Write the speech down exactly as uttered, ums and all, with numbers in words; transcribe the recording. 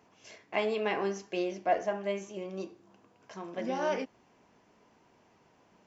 I need my own space but sometimes you need company